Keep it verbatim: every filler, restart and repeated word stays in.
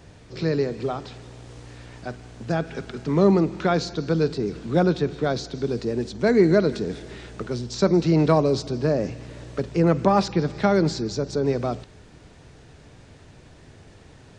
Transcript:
Clearly a glut. At that, at the moment, price stability, relative price stability, and it's very relative because it's seventeen dollars today, but in a basket of currencies, that's only about